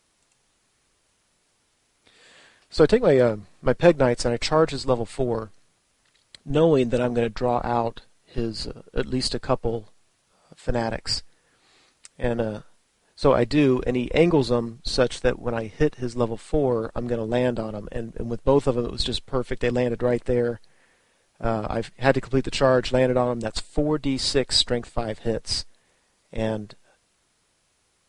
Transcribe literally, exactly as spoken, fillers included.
So I take my uh, my Peg Knights and I charge his level four, knowing that I'm going to draw out his uh, at least a couple fanatics. And uh, so I do, and he angles them such that when I hit his level four, I'm going to land on him. And, and with both of them, it was just perfect. They landed right there. Uh, I've had to complete the charge, landed on him. That's four d six strength five hits. And